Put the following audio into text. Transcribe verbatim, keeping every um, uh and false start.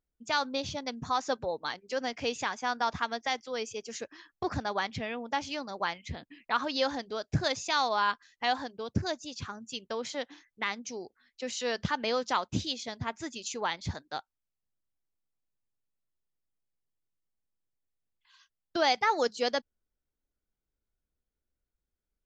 叫 Mission Impossible 嘛，你就能可以想象到他们在做一些就是不可能完成任务，但是又能完成。然后也有很多特效啊，还有很多特技场景都是男主就是他没有找替身，他自己去完成的。对，但我觉得